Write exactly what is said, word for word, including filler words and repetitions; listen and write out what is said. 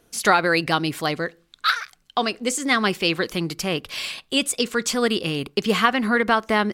strawberry gummy flavored. Oh my, this is now my favorite thing to take. It's a fertility aid. If you haven't heard about them,